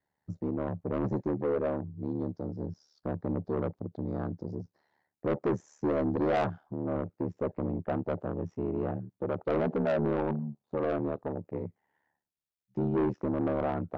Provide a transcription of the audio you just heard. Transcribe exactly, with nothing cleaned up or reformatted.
Sí, no, pero en ese tiempo yo era un niño, entonces como que no tuve la oportunidad. Entonces creo que si vendría un artista que me encanta, tal vez sí iría, pero actualmente no he venido uno, solo he venido como que D Js que no me agradan